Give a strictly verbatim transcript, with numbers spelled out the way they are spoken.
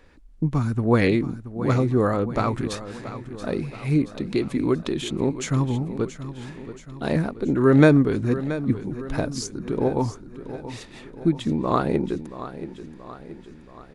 By the way, while you are about it, I hate to give you additional trouble, but I happen to remember that you will pass the door. Would you mind?